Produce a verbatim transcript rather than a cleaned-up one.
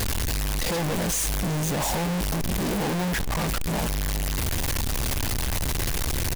Terminus is the home of the Orange Park Mall.